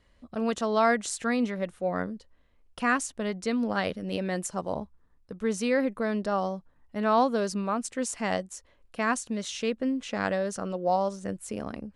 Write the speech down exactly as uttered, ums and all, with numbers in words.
on which a large stranger had formed, cast but a dim light in the immense hovel. The brazier had grown dull, and all those monstrous heads cast misshapen shadows on the walls and ceiling.